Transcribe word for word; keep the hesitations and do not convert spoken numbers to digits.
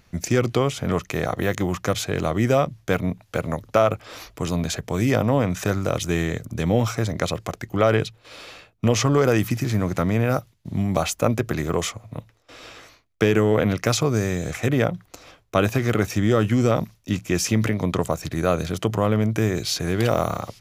inciertos, en los que había que buscarse la vida, per, pernoctar pues donde se podía, ¿no? En celdas de, de monjes, en casas particulares. No solo era difícil, sino que también era bastante peligroso, ¿no? Pero en el caso de Egeria, parece que recibió ayuda y que siempre encontró facilidades. Esto probablemente se debe a,